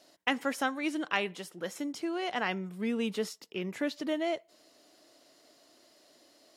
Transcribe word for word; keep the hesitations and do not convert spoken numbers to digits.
And for some reason, I just listen to it and I'm really just interested in it.